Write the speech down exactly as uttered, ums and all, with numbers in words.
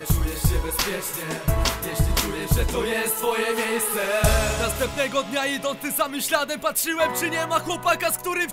Czujesz się bezpiecznie, jeśli czujesz, że to jest twoje miejsce. Następnego dnia idąc tym samym śladem patrzyłem, czy nie ma chłopaka, z którym